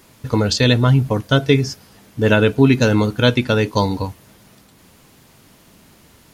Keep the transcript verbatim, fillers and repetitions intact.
comerciales más importantes de la República Democrática del Congo.